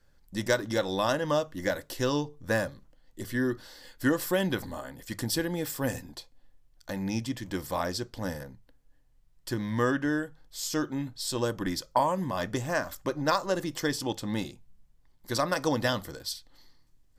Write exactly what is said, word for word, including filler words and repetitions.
You got you got to line them up. You got to kill them. If you're if you're a friend of mine, if you consider me a friend, I need you to devise a plan to murder certain celebrities on my behalf, but not let it be traceable to me, because I'm not going down for this.